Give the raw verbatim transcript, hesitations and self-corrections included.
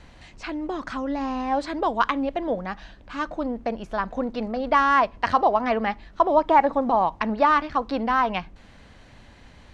ฉันบอกเขาแล้วฉันบอกว่าอันนี้เป็นหมูนะถ้าคุณเป็นอิสลามคุณกินไม่ได้แต่เขาบอกว่าไงรู้ไหมเขาบอกว่าแกเป็นคนบอกอนุญาตให้เขากินได้ไง